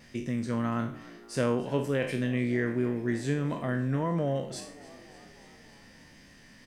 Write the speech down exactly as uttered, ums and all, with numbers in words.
things going on. So hopefully after the new year, we will resume our normal